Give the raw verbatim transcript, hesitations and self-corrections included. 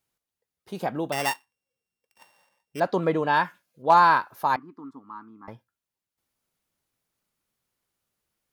พี่แคปรูปไปให้แล้วแล้วตุนไปดูนะว่าไฟล์ที่ตุนส่งมามีไหม